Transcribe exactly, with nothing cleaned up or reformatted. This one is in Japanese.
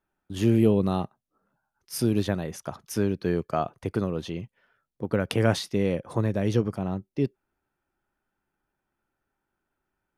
重要なツールじゃないですか。ツールというかテクノロジー。僕ら怪我して骨大丈夫かなっていう